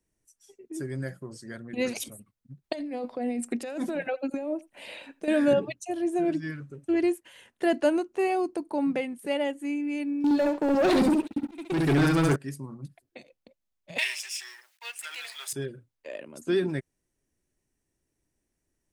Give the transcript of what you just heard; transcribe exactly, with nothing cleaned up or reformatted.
Se viene a juzgar mi persona. No, Juan, escuchamos, pero no juzgamos. Pero me da mucha risa Es porque cierto. tú eres tratándote de autoconvencer así bien loco. Porque no es masoquismo, ¿no? Sí, sí, sí. Tal vez lo sé. Estoy en